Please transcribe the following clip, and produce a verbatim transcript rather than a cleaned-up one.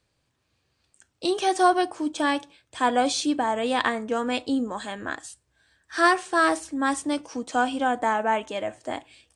این کتاب کوچک تلاشی برای انجام این مهم است. هر فصل متن کوتاهی را در بر گرفته